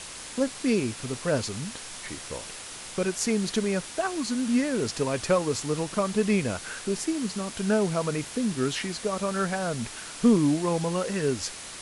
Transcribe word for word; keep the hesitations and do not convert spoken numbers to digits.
"Let be for the present," she thought, "but it seems to me a thousand years till I tell this little contadina, who seems not to know how many fingers she's got on her hand, who Romola is.